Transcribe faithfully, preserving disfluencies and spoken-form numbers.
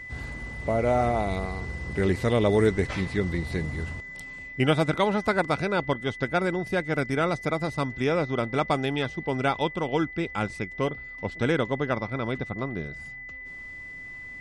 para realizar las labores de extinción de incendios. Y nos acercamos hasta Cartagena porque Ostecar denuncia que retirar las terrazas ampliadas durante la pandemia supondrá otro golpe al sector hostelero. COPE Cartagena, Maite Fernández.